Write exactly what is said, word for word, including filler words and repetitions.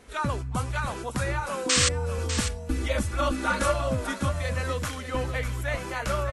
Mangalo, mangalo, poséalo y explótalo. Si tú tienes lo tuyo, enséñalo.